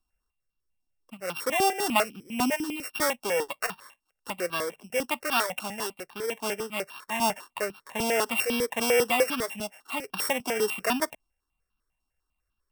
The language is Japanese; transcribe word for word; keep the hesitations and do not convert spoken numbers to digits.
だからそれをね、ま、まめにしちゃうと、あ、例えば、データプランを考えて、これでこれでね、ああ、これ、これ私、これ大丈夫ですね。はい、お疲れ様です。頑張って。